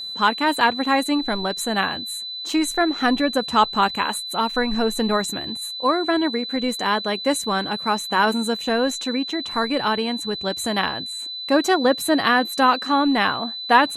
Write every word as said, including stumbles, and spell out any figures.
Podcast advertising from Libsyn Ads. Choose from hundreds of top podcasts offering host endorsements, or run a reproduced ad like this one across thousands of shows to reach your target audience with Libsyn Ads. Go to libsyn ads dot com now. That's